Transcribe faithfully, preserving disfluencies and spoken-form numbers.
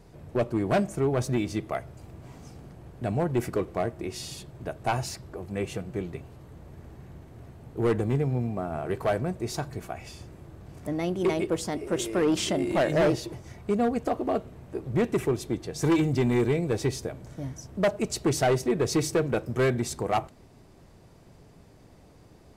What we went through was the easy part. The more difficult part is the task of nation building, where the minimum uh, requirement is sacrifice. The ninety-nine percent perspiration part, right? Yes. You know, we talk about beautiful speeches, re-engineering the system. Yes. But it's precisely the system that bred this corrupt